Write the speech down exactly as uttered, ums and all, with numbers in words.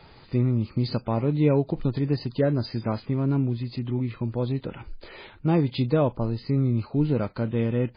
snimljenih misa parodija, ukupno trideset jedna se zasniva na muzici drugih kompozitora. Najveći deo palestinijnih uzora, kada je reč